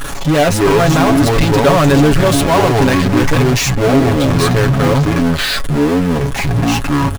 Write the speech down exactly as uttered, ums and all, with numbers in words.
Yes, but my mouth is painted on and there's no swallow connected with it. No swallow to the scarecrow.